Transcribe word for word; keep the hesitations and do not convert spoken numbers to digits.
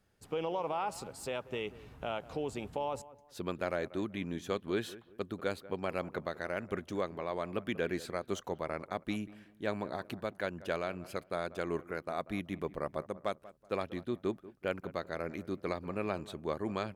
There's been a lot of arsonists out there uh, causing fires. Sementara itu di New South Wales, petugas pemadam kebakaran berjuang melawan lebih dari seratus kobaran api yang mengakibatkan jalan serta jalur kereta api di beberapa tempat telah ditutup dan kebakaran itu telah menelan sebuah rumah